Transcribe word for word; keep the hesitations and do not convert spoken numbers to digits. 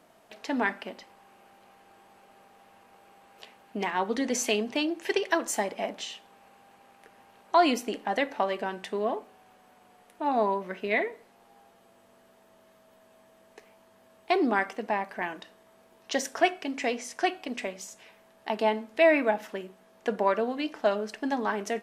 to mark it. Now we'll do the same thing for the outside edge. I'll use the other polygon tool over here and mark the background. Just click and trace, click and trace. Again, very roughly. The border will be closed when the lines are